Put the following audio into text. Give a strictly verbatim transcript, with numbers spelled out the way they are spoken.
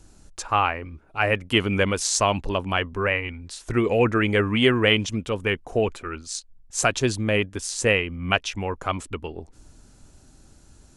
time, I had given them a sample of my brains through ordering a rearrangement of their quarters, such as made the same much more comfortable.